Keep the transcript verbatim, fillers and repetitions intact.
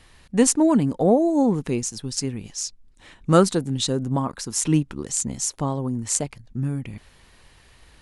This morning all the faces were serious. Most of them showed the marks of sleeplessness following the second murder.